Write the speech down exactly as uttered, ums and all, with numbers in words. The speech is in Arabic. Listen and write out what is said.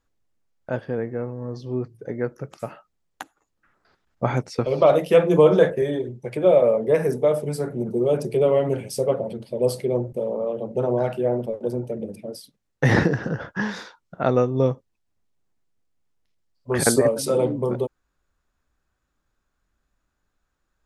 آخر إجابة مظبوط، إجابتك صح. واحد عيب صفر. عليك يا ابني، بقول لك ايه، انت كده جهز بقى فلوسك من دلوقتي كده واعمل حسابك، عشان خلاص كده انت ربنا معاك يعني، خلاص انت اللي هتحاسب. على الله. بص خلينا هسألك برضه.